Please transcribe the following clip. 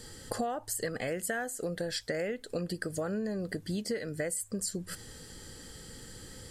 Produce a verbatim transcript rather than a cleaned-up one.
Korps im Elsass unterstellt, um die gewonnenen Gebiete im Westen zu befreien.